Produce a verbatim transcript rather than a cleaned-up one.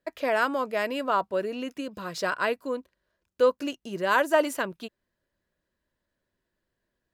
त्या खेळा मोग्यांनी वापरिल्ली ती भाशा आयकून तकली इरार जाली सामकी.